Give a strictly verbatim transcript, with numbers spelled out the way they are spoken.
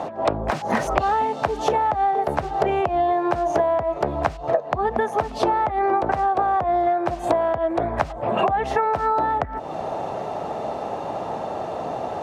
Свои печали вступили на задник, как будто случайно провален экзамен. Больше